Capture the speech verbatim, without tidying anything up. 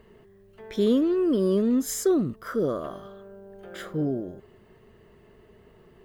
平明送客楚